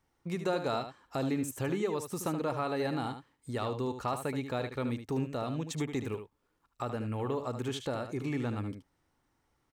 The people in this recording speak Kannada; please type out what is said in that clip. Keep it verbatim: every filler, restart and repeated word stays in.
ಗಿದ್ದಾಗ ಅಲ್ಲಿನ್ ಸ್ಥಳೀಯ ವಸ್ತು ಸಂಗ್ರಹಾಲಯನ ಯಾವ್ದೋ ಖಾಸಗಿ ಕಾರ್ಯಕ್ರಮ ಇತ್ತು ಅಂತ ಮುಚ್ಚಿಬಿಟ್ಟಿದ್ರು. ಅದನ್ ನೋಡೋ ಅದೃಷ್ಟ ಇರ್ಲಿಲ್ಲ ನಮ್ಗೆ.